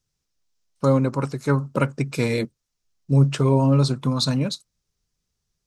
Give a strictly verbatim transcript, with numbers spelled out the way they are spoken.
Fue un deporte que practiqué mucho en los últimos años.